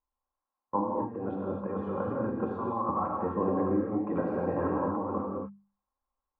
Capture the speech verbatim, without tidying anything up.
Olen miettinyt sitä, että jos se on esimerkiksi tuossa maanlaitteessa niin kuin Junkkilässä, niin hän on voinut